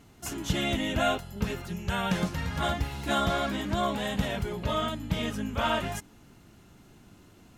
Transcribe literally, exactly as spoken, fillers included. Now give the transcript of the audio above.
Enchanted up with denial. I'm coming home and everyone is invited.